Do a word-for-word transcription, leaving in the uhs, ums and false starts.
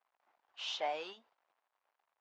谁？